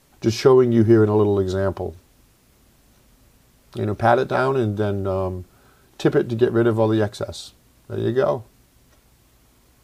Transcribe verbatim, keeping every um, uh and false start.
Just showing you here in a little example. You know, pat it down and then um, tip it to get rid of all the excess. There you go.